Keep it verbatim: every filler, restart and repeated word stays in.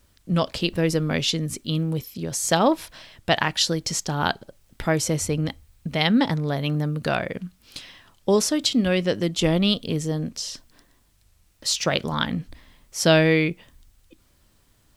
not keep those emotions in with yourself, but actually to start processing them and letting them go. Also to know that the journey isn't a straight line. So